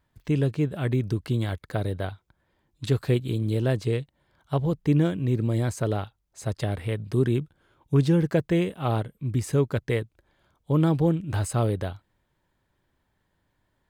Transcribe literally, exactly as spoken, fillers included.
ᱯᱩᱛᱷᱤ ᱞᱟᱹᱜᱤᱫ ᱟᱹᱰᱤ ᱫᱩᱠᱤᱧ ᱟᱴᱠᱟᱨ ᱮᱫᱟ ᱡᱚᱠᱷᱮᱡ ᱤᱧ ᱧᱮᱞᱟ ᱡᱮ ᱟᱵᱚ ᱛᱤᱱᱟᱹᱜ ᱱᱤᱨᱢᱟᱭᱟ ᱥᱟᱞᱟᱜ ᱥᱟᱪᱟᱨᱦᱮᱫ ᱫᱩᱨᱤᱵ ᱩᱡᱟᱹᱲ ᱠᱟᱛᱮ ᱟᱨ ᱵᱤᱥᱟᱹᱣ ᱠᱟᱛᱮᱫ ᱚᱱᱟᱵᱚᱱ ᱫᱷᱟᱥᱟᱣ ᱮᱫᱟ ᱾